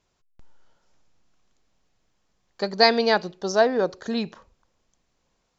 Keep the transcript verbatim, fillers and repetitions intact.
когда меня тут позовет клип